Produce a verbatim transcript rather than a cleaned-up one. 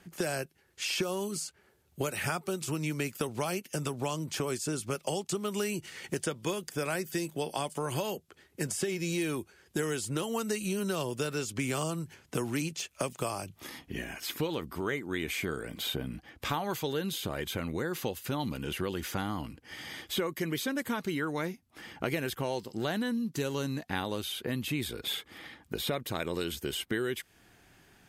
that shows what happens when you make the right and the wrong choices, but ultimately, it's a book that I think will offer hope and say to you, there is no one that you know that is beyond the reach of God. Yeah, it's full of great reassurance and powerful insights on where fulfillment is really found. So can we send a copy your way? Again, it's called Lennon, Dylan, Alice, and Jesus. The subtitle is The Spiritual